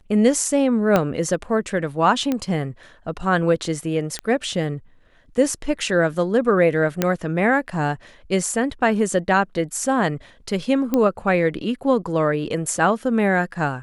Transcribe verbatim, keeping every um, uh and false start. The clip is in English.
In this same room is a portrait of Washington, upon which is the inscription, "This picture of the liberator of North America is sent by his adopted son to him who acquired equal glory in South America."